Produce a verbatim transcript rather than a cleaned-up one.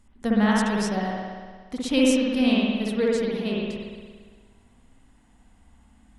The master said, "The chase of gain is rich in hate."